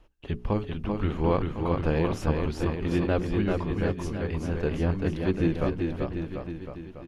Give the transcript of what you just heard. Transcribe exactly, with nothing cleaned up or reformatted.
L'épreuve de double voit, quant à elle, s'imposait. Elena Brunocco et Natalia élevaient des débats.